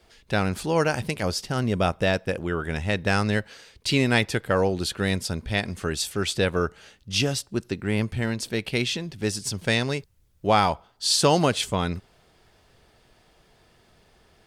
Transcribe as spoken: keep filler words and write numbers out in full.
down in Florida. I think I was telling you about that, that we were going to head down there. Tina and I took our oldest grandson, Patton, for his first ever Just with the Grandparents vacation to visit some family. Wow, so much fun.